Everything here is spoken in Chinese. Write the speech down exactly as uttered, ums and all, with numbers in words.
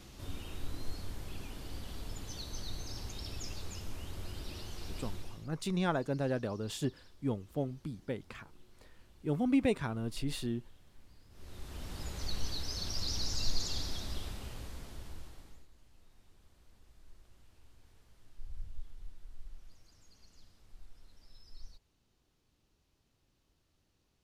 状况。那今天要来跟大家聊的是永丰必备卡。永丰必备卡呢，其实